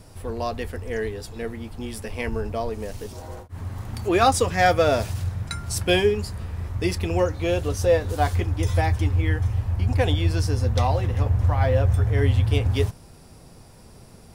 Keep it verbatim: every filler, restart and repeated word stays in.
for a lot of different areas whenever you can use the hammer and dolly method. We also have uh, spoons. These can work good. Let's say that I couldn't get back in here. You can kind of use this as a dolly to help pry up for areas you can't get